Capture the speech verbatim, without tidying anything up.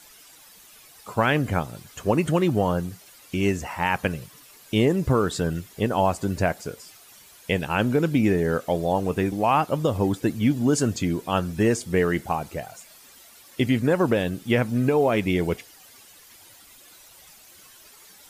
CrimeCon twenty twenty-one is happening in person in Austin, Texas. And I'm going to be there along with a lot of the hosts that you've listened to on this very podcast. If you've never been, you have no idea what